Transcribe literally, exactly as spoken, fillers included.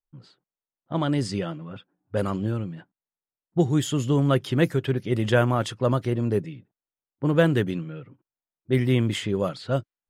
Ama ne ziyanı var? Ben anlıyorum ya. Bu huysuzluğumla kime kötülük edeceğimi açıklamak elimde değil. Bunu ben de bilmiyorum. Bildiğim bir şey varsa